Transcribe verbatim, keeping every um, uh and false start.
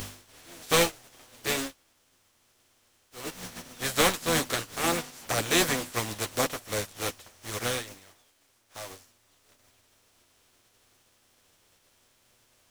So the, is also you can earn a living from the butterflies that you rear in your house.